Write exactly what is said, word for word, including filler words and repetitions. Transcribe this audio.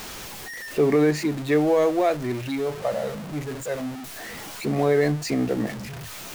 Logró decir: llevo agua del río para mis enfermos que mueren sin remedio.